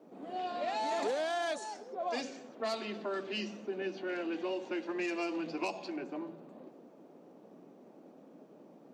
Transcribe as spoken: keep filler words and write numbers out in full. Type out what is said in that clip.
Yes! This rally for peace in Israel is also for me a moment of optimism.